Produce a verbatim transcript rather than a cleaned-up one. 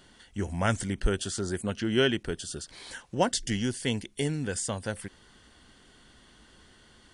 your monthly purchases, if not your yearly purchases. What do you think in the South African